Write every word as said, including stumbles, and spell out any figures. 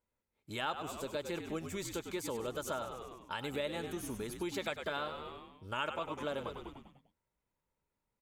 ह्या पुस्तकाचेर पंचवीस टक्के सवलत आसा आनी वेल्यान तूं सुबेज पयशे काडटा? नाडपाक उठला रे म्हाका.